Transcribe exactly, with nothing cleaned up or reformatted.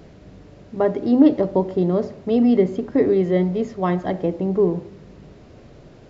but the image of volcanoes may be the secret reason these wines are getting boo